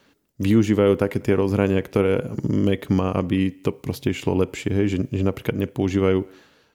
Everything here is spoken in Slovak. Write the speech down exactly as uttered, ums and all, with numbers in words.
využívajú také tie rozhrania, ktoré Mac má, aby to proste išlo lepšie, hej? Že, že napríklad nepoužívajú